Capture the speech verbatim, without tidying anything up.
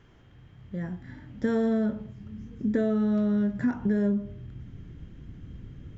ya the the car the